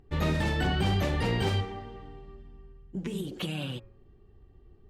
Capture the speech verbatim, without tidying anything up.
B K